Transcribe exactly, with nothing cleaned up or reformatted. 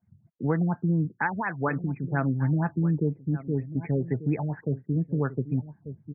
We're not being I had one teacher tell me, "We're not being good teachers because if we ask our students to work with you,